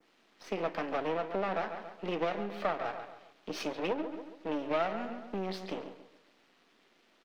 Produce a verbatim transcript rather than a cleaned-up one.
Si la Candelera plora, l'hivern fora, i si riu, ni hivern ni estiu.